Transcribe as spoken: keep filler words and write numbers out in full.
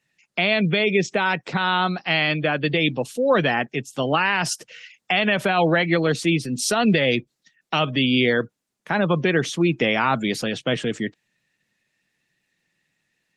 and Vegas dot com. And uh, the day before that, it's the last N F L regular season Sunday of the year. Kind of a bittersweet day, obviously, especially if you're